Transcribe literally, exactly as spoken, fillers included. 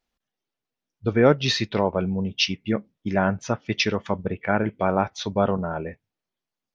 Dove oggi si trova il municipio, i Lanza fecero fabbricare il palazzo baronale.